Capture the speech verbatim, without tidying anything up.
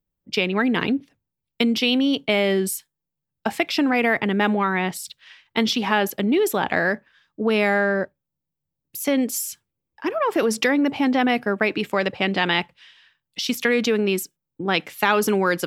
January ninth. And Jamie is a fiction writer and a memoirist. And she has a newsletter where since, I don't know if it was during the pandemic or right before the pandemic, she started doing these like thousand words